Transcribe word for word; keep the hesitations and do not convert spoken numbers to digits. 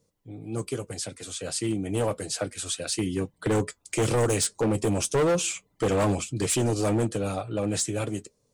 No quiero pensar que eso sea así, me niego a pensar que eso sea así. Yo creo que, que errores cometemos todos, pero vamos, defiendo totalmente la, la honestidad arbitral